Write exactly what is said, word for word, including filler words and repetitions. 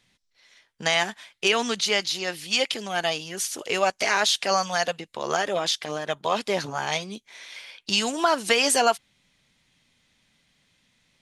né? Eu no dia a dia via que não era isso. Eu até acho que ela não era bipolar, eu acho que ela era borderline. E uma vez ela